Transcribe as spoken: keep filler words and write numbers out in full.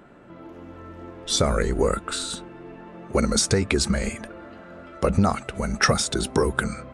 Sorry works when a mistake is made, but not when trust is broken.